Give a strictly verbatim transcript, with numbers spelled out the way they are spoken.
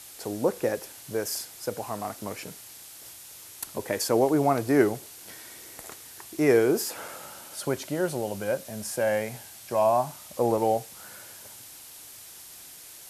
to look at this simple harmonic motion. Okay, so what we want to do is switch gears a little bit and say, draw a little